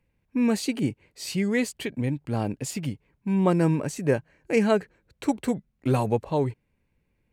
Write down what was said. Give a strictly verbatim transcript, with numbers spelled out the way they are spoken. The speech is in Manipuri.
ꯃꯁꯤꯒꯤ ꯁꯤꯋꯦꯖ ꯇ꯭ꯔꯤꯠꯃꯦꯟꯠ ꯄ꯭ꯂꯥꯟꯠ ꯑꯁꯤꯒꯤ ꯃꯅꯝ ꯑꯁꯤꯗ ꯑꯩꯍꯥꯛ ꯊꯨꯛ-ꯊꯨꯛ ꯂꯥꯎꯕ ꯐꯥꯎꯏ꯫